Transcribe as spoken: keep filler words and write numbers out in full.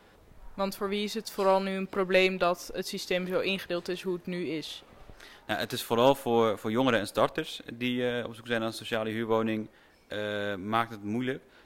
Want voor wie is het vooral nu een probleem dat het systeem zo ingedeeld is hoe het nu is? Nou, het is vooral voor, voor jongeren en starters die uh, op zoek zijn naar een sociale huurwoning, uh, maakt het moeilijk.